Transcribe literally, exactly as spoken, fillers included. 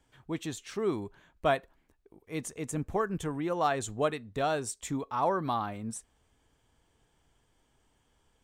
which is true, but it's it's important to realize what it does to our minds